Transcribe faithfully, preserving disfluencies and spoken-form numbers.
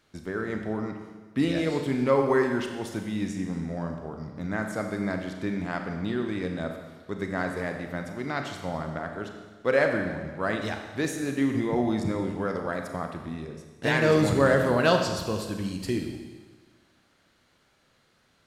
is very important. Being yes. able to know where you're supposed to be is even more important. And that's something that just didn't happen nearly enough with the guys they had defensively, not just the linebackers, but everyone, right? Yeah. This is a dude who always knows where the right spot to be is. That and knows where everyone else is supposed to be, too.